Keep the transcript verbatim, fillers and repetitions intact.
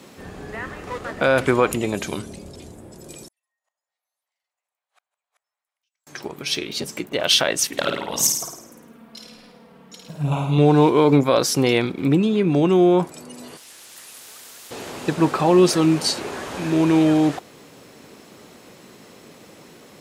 Äh, wir wollten Dinge tun. Tour beschädigt, jetzt geht der Scheiß wieder los. Mono irgendwas, nee, Mini, Mono, Diplocaulus und Mono...